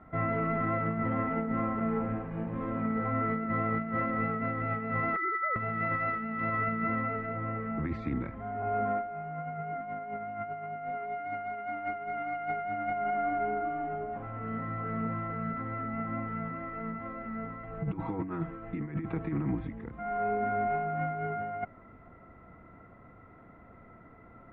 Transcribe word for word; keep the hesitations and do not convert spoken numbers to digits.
Visíme. Duchovná i meditativna muzika.